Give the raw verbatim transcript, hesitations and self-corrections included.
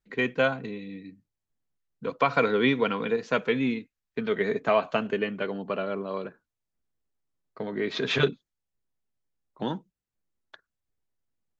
Creta. eh, Los pájaros lo vi, bueno, esa peli siento que está bastante lenta como para verla ahora. Como que yo, yo, ¿cómo?